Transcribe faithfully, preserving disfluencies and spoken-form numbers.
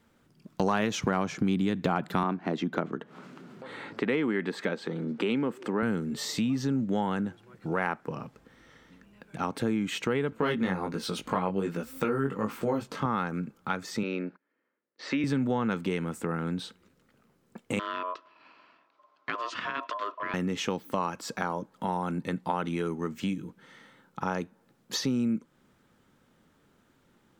Elias Roush Media dot com has you covered. Today we are discussing Game of Thrones Season one wrap-up. I'll tell you straight up right now, this is probably the third or fourth time I've seen Season one of Game of Thrones, and I just had to get my initial thoughts out on an audio review. I've seen